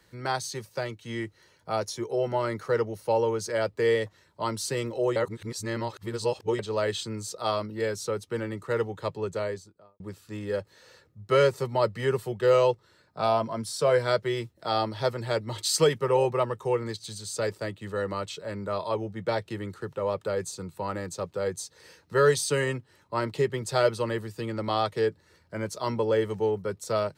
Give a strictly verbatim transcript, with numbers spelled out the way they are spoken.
Massive thank you uh, to all my incredible followers out there. I'm seeing all your congratulations. Um, yeah, so it's been an incredible couple of days uh, with the uh, birth of my beautiful girl. Um, I'm so happy. Um, haven't had much sleep at all, but I'm recording this to just say thank you very much. And uh, I will be back giving crypto updates and finance updates very soon. I'm keeping tabs on everything in the market, and it's unbelievable. But uh,